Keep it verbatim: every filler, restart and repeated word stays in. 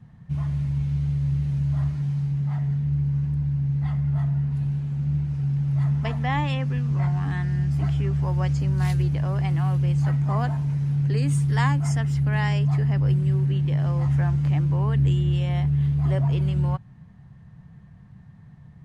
Bye bye everyone. Thank you for watching my video and always support. Please like, subscribe to have a new video from Cambodia. Love anymore.